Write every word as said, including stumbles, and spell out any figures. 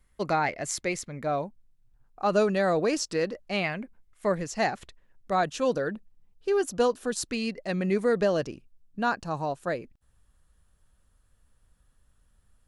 guy as spacemen go. Although narrow-waisted and, for his heft, broad-shouldered, he was built for speed and maneuverability, not to haul freight.